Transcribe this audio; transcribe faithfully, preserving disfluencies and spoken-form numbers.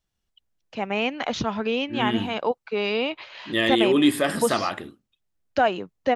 كمان شهرين يعني هي امم اوكي. يعني تمام. قولي في اخر سبعة بص، كده. طيب